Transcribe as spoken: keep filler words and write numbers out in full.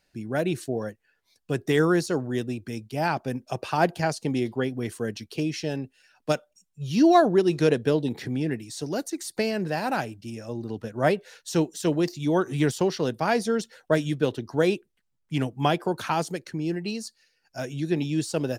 be ready for it. But there is a really big gap, and a podcast can be a great way for education, but you are really good at building community. So let's expand that idea a little bit, right? So, so with your, your social advisors, right, you built a great, you know, microcosmic communities. Uh, you're going to use some of the